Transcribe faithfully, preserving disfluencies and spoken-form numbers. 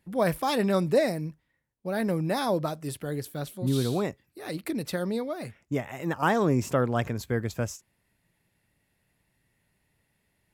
Boy, if I'd have known then what I know now about the Asparagus Festival, you would have went. Yeah, you couldn't have tear me away. Yeah, and I only started liking Asparagus Fest